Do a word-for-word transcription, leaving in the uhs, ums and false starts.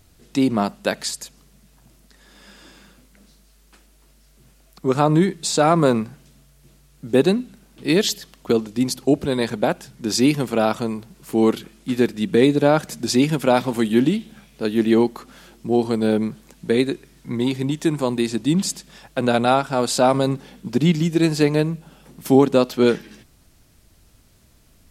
thematekst. We gaan nu samen bidden. Eerst, ik wil de dienst openen in gebed, de zegen vragen voor ieder die bijdraagt, de zegen vragen voor jullie, dat jullie ook mogen um, beide meegenieten van deze dienst. En daarna gaan we samen drie liederen zingen voordat we